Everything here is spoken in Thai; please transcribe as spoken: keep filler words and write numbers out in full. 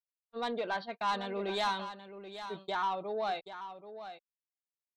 วันหยุดราชการนะรู้หรือยังหยุดยาวด้วยยาวด้วย